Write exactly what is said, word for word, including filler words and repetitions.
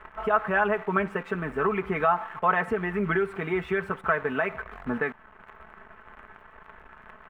क्या ख्याल है कमेंट सेक्शन में जरूर लिखिएगा और ऐसे अमेजिंग वीडियोस के लिए शेयर, सब्सक्राइब एंड लाइक। मिलते हैं।